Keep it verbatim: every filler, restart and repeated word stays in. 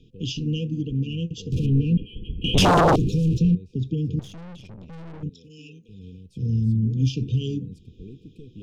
It should enable you to manage the front end, all the content that's being consumed. Um, you should pay